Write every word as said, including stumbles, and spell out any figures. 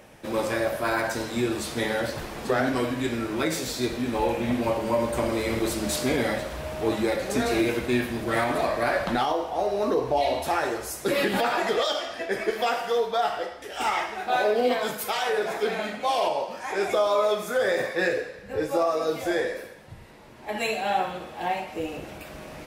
You must have five, ten years experience. So, right. you know, you get in a relationship, you know, do you want the woman coming in with some experience, or you have to teach her everything from the ground up, right? No, I don't want no ball tires. if, I go, if I go back, God, I don't want the tires to be bald. That's all I'm saying. That's all I'm saying. I think, um, I think